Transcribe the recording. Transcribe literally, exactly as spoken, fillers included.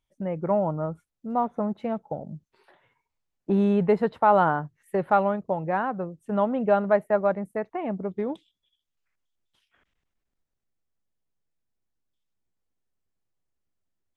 negronas, nossa, não tinha como. E deixa eu te falar, você falou em congado, se não me engano, vai ser agora em setembro, viu?